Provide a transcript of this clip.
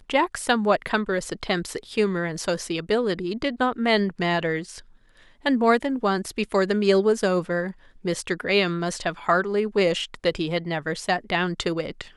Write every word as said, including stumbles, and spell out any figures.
Jack's somewhat cumbrous attempts at humor and sociability did not mend matters, and more than once before the meal was over, Mister Graham must have heartily wished that he had never sat down to it.